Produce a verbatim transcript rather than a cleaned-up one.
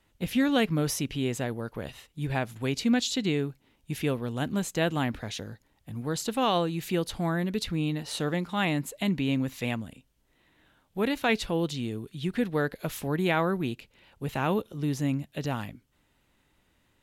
If you're like most C P As I work with, you have way too much to do, you feel relentless deadline pressure, and worst of all, you feel torn between serving clients and being with family. What if I told you you could work a forty-hour week without losing a dime?